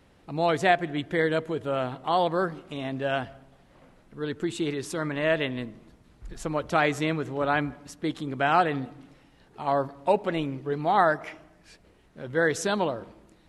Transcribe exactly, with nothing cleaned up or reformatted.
I'm always happy to be paired up with uh, Oliver, and uh, I really appreciate his sermon, Ed, and it somewhat ties in with what I'm speaking about. And our opening remark, uh, very similar.